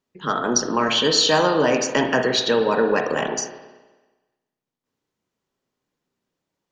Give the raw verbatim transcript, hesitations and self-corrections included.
ponds, marshes, shallow lakes, and other stillwater wetlands.